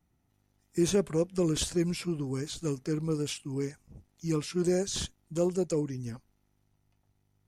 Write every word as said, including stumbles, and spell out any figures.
És a prop de l'extrem sud-oest del terme d'Estoer i al sud-est del de Taurinyà.